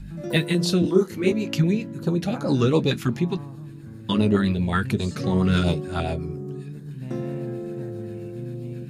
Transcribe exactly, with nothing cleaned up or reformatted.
And, and so, Luke, maybe can we can we talk a little bit for people monitoring the market in Kelowna? Um,